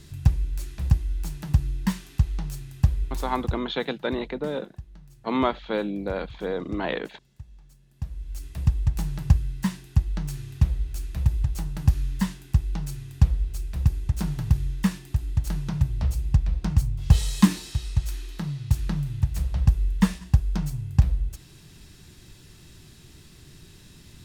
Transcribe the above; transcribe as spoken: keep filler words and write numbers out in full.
مثلا عنده كام مشاكل تانية كده. هما في ال في ما في